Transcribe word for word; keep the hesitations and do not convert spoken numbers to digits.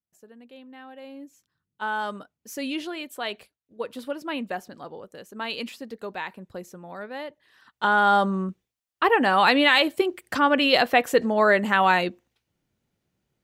in a game nowadays. Um, so usually it's like, what just what is my investment level with this? Am I interested to go back and play some more of it? Um, I don't know. I mean, I think comedy affects it more in how I